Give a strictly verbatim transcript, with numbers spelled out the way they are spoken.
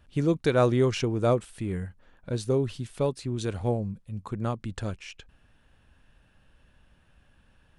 He looked at Alyosha without fear, as though he felt he was at home and could not be touched.